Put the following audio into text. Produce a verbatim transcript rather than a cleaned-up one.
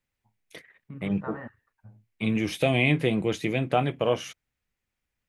E in- Ingiustamente. ingiustamente in questi vent'anni però